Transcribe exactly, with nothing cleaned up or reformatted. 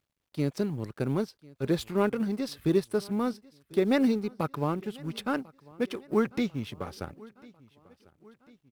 کینژن ملکن منٛز ریسٹورینٹن ہٕنٛدس فہرستس منٛز کیمین ہٕنٛدۍ پکوان چھس وٕچھان مےٚ چھ الٹی ہش باسان۔